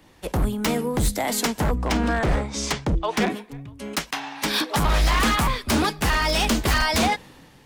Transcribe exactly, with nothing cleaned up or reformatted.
Hoy me gustas un poco más. Okay. Hola, ¿cómo tal?